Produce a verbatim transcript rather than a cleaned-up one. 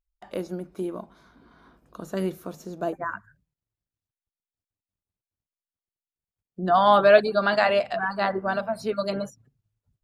e smettevo, cosa che forse è sbagliata. No, però dico magari, magari quando facevo che ne so.